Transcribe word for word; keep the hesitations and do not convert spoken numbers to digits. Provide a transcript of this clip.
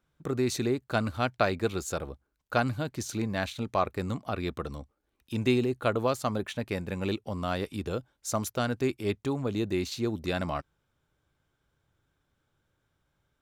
പ്രദേശിലെ Kanha tiger reserve, കൻഹ-കിസ്ലി national park എന്നും അറിയപ്പെടുന്നു. ഇന്ത്യയിലെ കടുവാ സംരക്ഷണ കേന്ദ്രങ്ങളിൽ ഒന്നായ ഇത് സംസ്ഥാനത്തെ ഏറ്റവും വലിയ ദേശീയ ഉദ്യാനമാണ്.